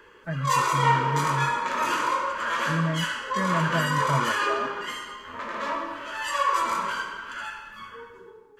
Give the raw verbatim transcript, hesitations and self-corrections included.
อ่านหนังสือพิมพ์รู้ไหมรู้ไหมเรื่องน้ำตาลมีความหลากหลาย